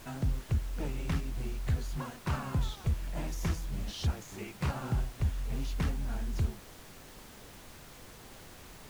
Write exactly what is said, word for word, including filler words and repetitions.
Oh Baby, küss mein Arsch, es ist mir scheißegal, ich bin ein Super.